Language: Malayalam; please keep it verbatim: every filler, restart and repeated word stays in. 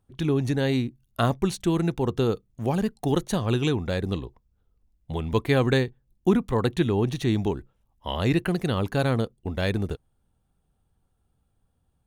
ലോഞ്ചിനായി ആപ്പിൾ സ്റ്റോറിന് പുറത്ത് വളരെ കുറച്ച് ആളുകളേ ഉണ്ടായിരുന്നുള്ളൂ. മുൻപൊക്കെ അവിടെ ഒരു പ്രൊഡക്റ്റ് ലോഞ്ച് ചെയ്യുമ്പോൾ ആയിരക്കണക്കിന് ആൾക്കാരാണ് ഉണ്ടായിരുന്നത്.